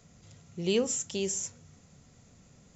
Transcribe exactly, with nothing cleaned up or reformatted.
lil skis